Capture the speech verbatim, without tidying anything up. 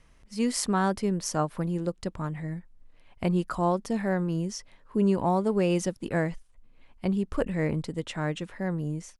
Zeus smiled to himself when he looked upon her, and he called to Hermes, who knew all the ways of the earth, and he put her into the charge of Hermes.